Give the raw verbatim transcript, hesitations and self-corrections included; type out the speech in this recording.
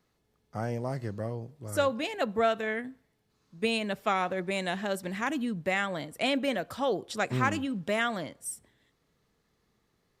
I ain't like it, bro. Like, so being a brother, being a father, being a husband, how do you balance, and being a coach, like mm. how do you balance